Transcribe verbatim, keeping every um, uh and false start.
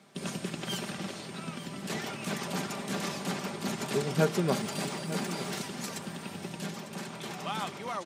조금 살뜰만. Wow, you are